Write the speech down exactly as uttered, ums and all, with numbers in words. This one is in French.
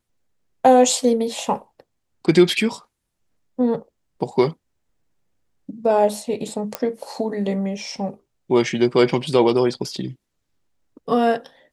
Euh, chez les méchants. Côté obscur? Mm. Pourquoi? Bah, c'est... ils sont plus cool, les méchants. Ouais, je suis d'accord avec en plus Dark Vador, il est trop stylé. Ouais.